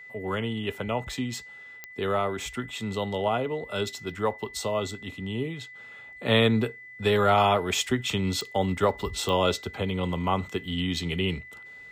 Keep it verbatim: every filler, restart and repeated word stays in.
or any epinoxys, there are restrictions on the label as to the droplet size that you can use, and there are restrictions on droplet size depending on the month that you're using it in.